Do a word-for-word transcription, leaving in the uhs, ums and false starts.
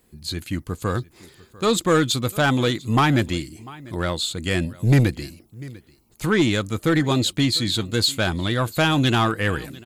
if you prefer. Those birds are the family Mimidae, or else, again, Mimidae. Three of the thirty-one species of this family are found in our area.